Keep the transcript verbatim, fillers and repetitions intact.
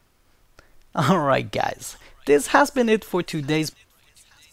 Alright guys, this has been it for today's